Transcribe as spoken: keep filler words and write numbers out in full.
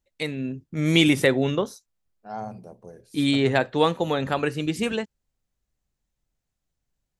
en milisegundos Anda, pues. y actúan como enjambres invisibles.